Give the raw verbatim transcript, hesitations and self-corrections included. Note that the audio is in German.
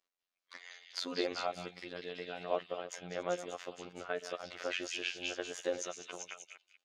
Zudem haben Mitglieder der Lega Nord bereits mehrmals ihre Verbundenheit zur antifaschistischen Resistenza betont.